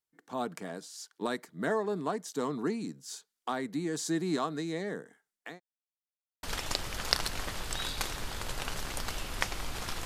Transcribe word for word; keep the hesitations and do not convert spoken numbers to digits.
podcasts like Marilyn Lightstone Reads, Idea City on the Air.